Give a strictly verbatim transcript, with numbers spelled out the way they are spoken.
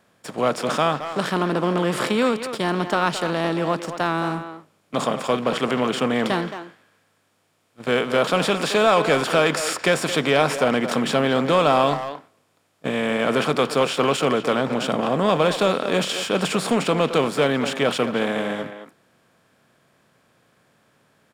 סיפורי הצלחה. לכן לא מדברים על רווחיות, כי אין מטרה של לראות את ה... נכון, לפחות בשלבים הראשוניים. כן. ועכשיו נשאלת את השאלה, אוקיי, אז יש לך איקס כסף שגייסת, נגיד חמישה מיליון דולר, אז יש לך את ההוצאות שאתה לא שולט עליהן, כמו שאמרנו, אבל יש איזשהו סכום שאתה אומר, טוב, זה אני משקיע עכשיו ב...